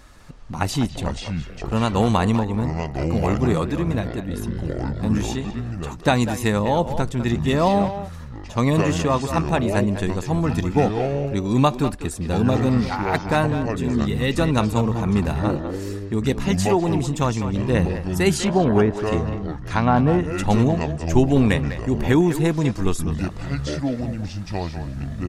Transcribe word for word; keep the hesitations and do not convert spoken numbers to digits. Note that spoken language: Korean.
맛이 있죠. 음. 그러나 너무 많이 먹으면 가끔 얼굴에 여드름이 날 때도 있습니다. 현주 씨, 적당히 드세요. 부탁 좀 드릴게요. 정현주 씨하고 삼팔이사님 저희가 선물 드리고, 그리고 음악도 듣겠습니다. 음악은 약간 좀 예전 감성으로 갑니다. 요게 팔칠오구님 신청하신 곡인데 세시봉 오에스티예요. 강하늘, 정우, 조봉래 요 배우 세 분이 불렀습니다. 팔칠오구님 신청하신 곡인데